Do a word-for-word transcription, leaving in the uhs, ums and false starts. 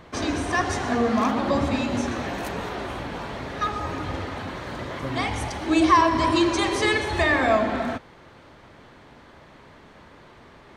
Achieved such a remarkable feat. Next, we have the Egyptian pharaoh.